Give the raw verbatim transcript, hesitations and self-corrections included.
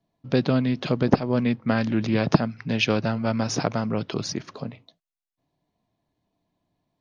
بدانید تا بتوانید معلولیتم، نژادم و مذهبم را توصیف کنید.